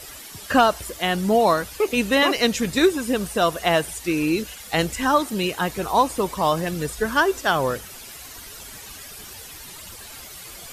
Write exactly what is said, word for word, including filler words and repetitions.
cups, and more. He then introduces himself as Steve and tells me I can also call him Mister Hightower.